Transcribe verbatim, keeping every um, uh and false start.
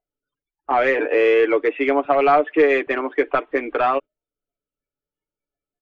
A ver, eh, lo que sí que hemos hablado es que tenemos que estar centrados